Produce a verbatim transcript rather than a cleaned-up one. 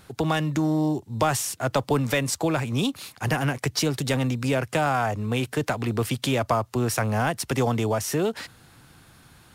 pemandu bas ataupun van sekolah ini, anak-anak kecil tu jangan dibiarkan. Mereka tak boleh berfikir apa-apa sangat seperti orang dewasa.